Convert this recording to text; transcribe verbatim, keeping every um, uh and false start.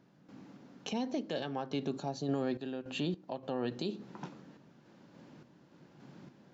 Can I take the M R T to Casino Regulatory Authority?